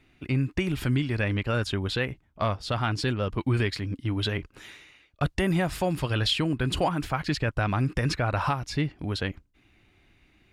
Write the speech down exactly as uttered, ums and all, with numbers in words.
en del familie, der er emigreret til U S A, og så har han selv været på udveksling i U S A. Og den her form for relation, den tror han faktisk, at der er mange danskere, der har til U S A.